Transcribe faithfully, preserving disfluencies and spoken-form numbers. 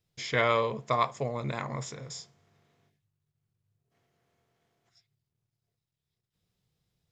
show thoughtful analysis.